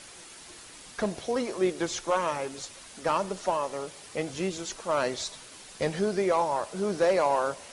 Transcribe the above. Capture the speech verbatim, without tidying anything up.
completely describes God the Father and Jesus Christ and who they are, who they are